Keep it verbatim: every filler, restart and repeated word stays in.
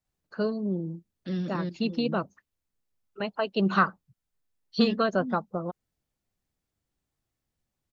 ครึ่งอืมจากอืมอืมที่พี่แบบไม่ค่อยกินผักพี่อืมก็จะกลับแบบว่า